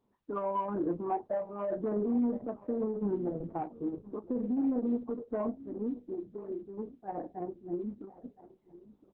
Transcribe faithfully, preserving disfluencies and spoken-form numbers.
तो मतलब जल्दी सबसे नहीं मिल पाती, तो फिर भी मेरी कुछ फ्रेंड्स बनी, एक दो एक दो फ्रेंड्स बनी,